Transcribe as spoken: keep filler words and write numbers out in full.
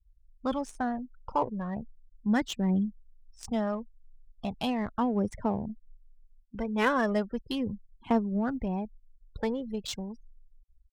Little sun, cold night, much rain, snow, and air always cold. But now I live with you, have warm bed, plenty victuals,